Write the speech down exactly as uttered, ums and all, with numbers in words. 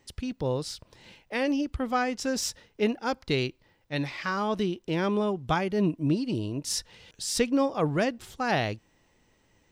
peoples, and he provides us an update on how the AMLO-Biden meetings signal a red flag